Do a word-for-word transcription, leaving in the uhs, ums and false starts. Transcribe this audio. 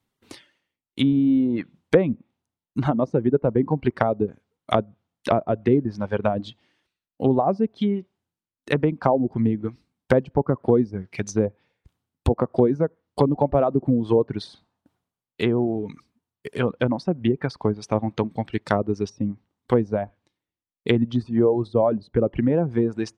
E, bem, a nossa vida tá bem complicada, a, a, a deles, na verdade. O Lazo é que é bem calmo comigo, pede pouca coisa, quer dizer, pouca coisa quando comparado com os outros. Eu, eu, eu não sabia que as coisas estavam tão complicadas assim. Pois é. Ele desviou os olhos pela primeira vez da,